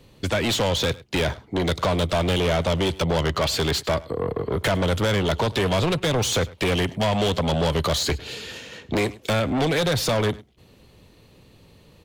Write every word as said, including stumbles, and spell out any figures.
sitä isoa settiä, niin että kannetaan neljää tai viittä muovikassillista kämmenet verillä kotiin, vaan semmoinen perussetti, eli vaan muutama muovikassi. Niin äh, mun edessä oli